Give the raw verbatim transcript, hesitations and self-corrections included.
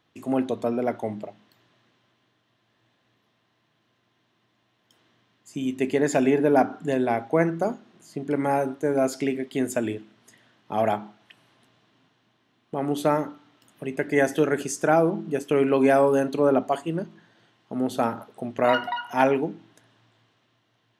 así como el total de la compra. Si te quieres salir de la, de la cuenta, simplemente das clic aquí en salir. Ahora, vamos a, ahorita que ya estoy registrado, ya estoy logueado dentro de la página, vamos a comprar algo.